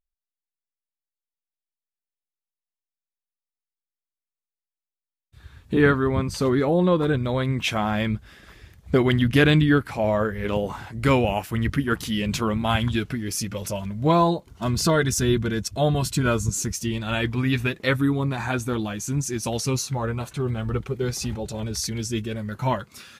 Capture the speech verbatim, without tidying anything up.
Hey everyone, so we all know that annoying chime that when you get into your car, it'll go off when you put your key in to remind you to put your seatbelt on. Well, I'm sorry to say, but it's almost two thousand sixteen, and I believe that everyone that has their license is also smart enough to remember to put their seatbelt on as soon as they get in their car.